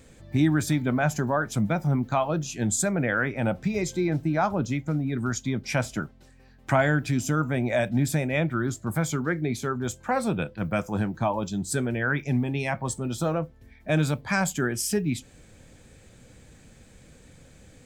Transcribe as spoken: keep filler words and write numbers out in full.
He received a Master of Arts from Bethlehem College and Seminary and a P H D in theology from the University of Chester. Prior to serving at New Saint Andrews, Professor Rigney served as president of Bethlehem College and Seminary in Minneapolis, Minnesota, and as a pastor at City